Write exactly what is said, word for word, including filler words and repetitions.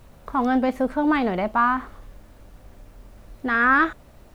ขอเงินไปซื้อเครื่องใหม่หน่อยได้ปะนะ